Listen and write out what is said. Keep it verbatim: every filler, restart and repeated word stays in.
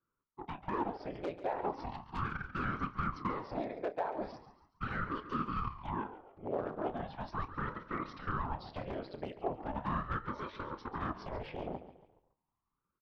Warner Brothers was likely the first Hollywood studios to be open in their position to the exhibition.